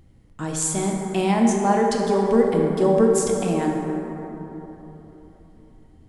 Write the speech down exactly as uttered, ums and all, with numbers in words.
I sent Anne's letter to Gilbert and Gilbert's to Anne.